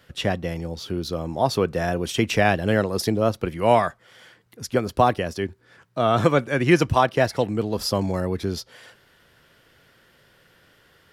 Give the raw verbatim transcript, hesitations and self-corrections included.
Chad Daniels, who's um, also a dad, which, hey, Chad, I know you're not listening to us, but if you are, let's get on this podcast, dude. Uh, but he has a podcast called Middle of Somewhere, which is